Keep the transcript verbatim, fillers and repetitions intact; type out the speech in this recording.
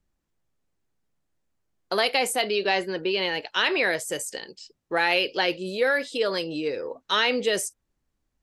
like I said to you guys in the beginning, like I'm your assistant, right? Like you're healing you. I'm just